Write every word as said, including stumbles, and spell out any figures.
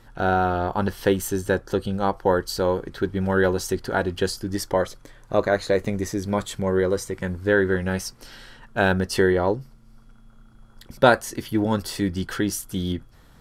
uh, on the faces that looking upwards, so it would be more realistic to add it just to this part. Okay, actually I think this is much more realistic and very very nice uh, material. But if you want to decrease the